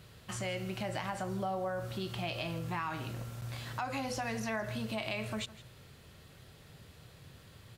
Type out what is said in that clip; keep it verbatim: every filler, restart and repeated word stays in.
acid because it has a lower P K A value. Okay, so is there a P K A for